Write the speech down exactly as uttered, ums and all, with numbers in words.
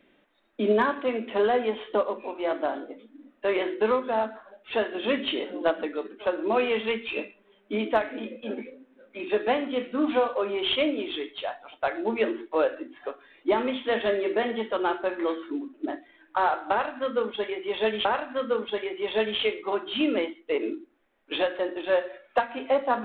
I na tym tle jest to opowiadanie. To jest droga przez życie, dlatego przez moje życie. I, tak, i, i, i że będzie dużo o jesieni życia, już tak mówiąc poetycko. Ja myślę, że nie będzie to na pewno smutne. A bardzo dobrze jest, jeżeli, bardzo dobrze jest, jeżeli się godzimy z tym, że, ten, że taki etap